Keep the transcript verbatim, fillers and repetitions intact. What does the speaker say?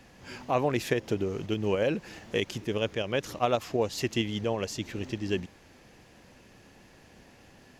avant les fêtes de, de Noël, et qui devrait permettre à la fois, c'est évident, la sécurité des habitants.